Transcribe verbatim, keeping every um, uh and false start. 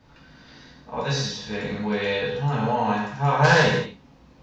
Oh, this is feeling weird. I don't know why. Oh, hey!